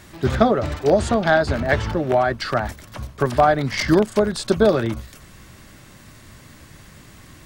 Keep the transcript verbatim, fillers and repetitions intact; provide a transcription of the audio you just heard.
Dakota also has an extra wide track, providing sure-footed stability